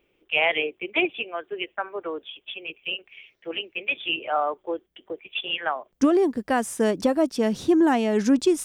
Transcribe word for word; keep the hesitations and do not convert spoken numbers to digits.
gare tinde singo zu ge sambudo chi chini sing tuling tinde chi ko ko chi lo tuling ka kas jaga cha himlaya ruji